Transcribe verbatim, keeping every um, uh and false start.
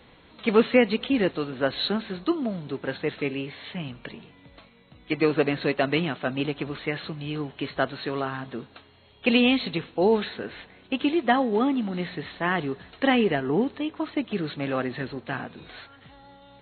Que você adquira todas as chances do mundo para ser feliz sempre. Que Deus abençoe também a família que você assumiu, que está do seu lado. Que lhe enche de forças e que lhe dá o ânimo necessário para ir à luta e conseguir os melhores resultados.